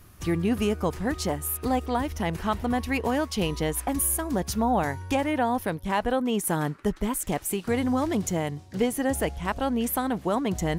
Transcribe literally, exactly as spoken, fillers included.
your new vehicle purchase, like lifetime complimentary oil changes and so much more. Get it all from Capital Nissan, the best-kept secret in Wilmington. Visit us at Capital Nissan of Wilmington